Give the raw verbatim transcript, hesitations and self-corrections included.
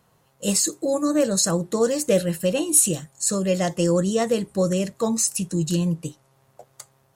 Es uno de los autores de referencia sobre la teoría del poder constituyente.